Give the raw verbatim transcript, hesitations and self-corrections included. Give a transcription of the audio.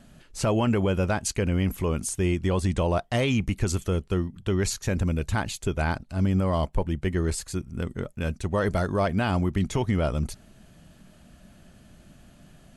So I wonder whether that's going to influence the, the Aussie dollar, A, because of the, the, the risk sentiment attached to that. I mean, there are probably bigger risks to worry about right now, and we've been talking about them.